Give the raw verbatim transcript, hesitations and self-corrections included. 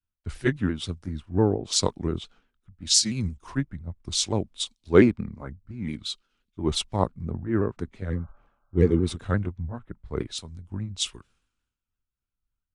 The figures of these rural settlers could be seen creeping up the slopes, laden like bees, to a spot in the rear of the camp where there was a kind of marketplace on the greensward.